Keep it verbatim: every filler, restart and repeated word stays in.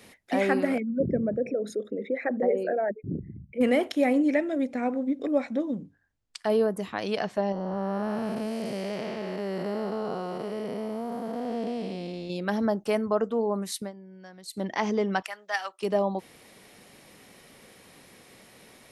في حد أيوه. هيعمل له كمادات لو سُخن، في حد هيسأل أيوه. عليه، هناك يا عيني لمّا بيتعبوا بيبقوا لوحدهم. أيوه دي حقيقة فعلًا. مهمًا كان برضه هو مش من مش من أهل المكان ده أو كده هو م